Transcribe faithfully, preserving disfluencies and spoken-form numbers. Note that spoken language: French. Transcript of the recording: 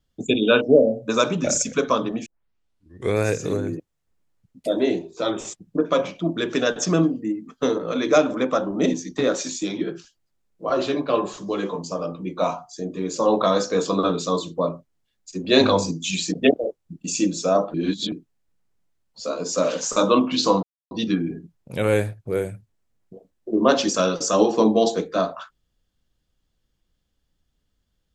C'est déjà joué, hein. Les arbitres ne sifflaient pas en demi-finale. Ouais, ouais. C'est année, ça ne sifflait pas du tout. Les pénaltys, même, les, les gars ne voulaient pas donner. C'était assez sérieux. Ouais, j'aime quand le football est comme ça, dans tous les cas. C'est intéressant, on caresse personne dans le sens du poil. C'est bien quand c'est dur, c'est bien quand c'est difficile, ça, peut, ça, ça, ça donne plus envie de. Ouais, ouais. Le match, et ça, ça offre un bon spectacle.